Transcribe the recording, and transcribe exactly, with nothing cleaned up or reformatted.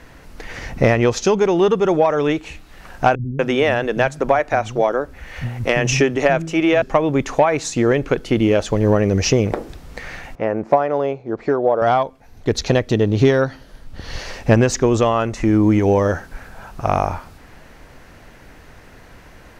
And you'll still get a little bit of water leak out of the end, and that's the bypass water, and should have T D S probably twice your input T D S when you're running the machine. And finally, your pure water out gets connected into here, and this goes on to your uh,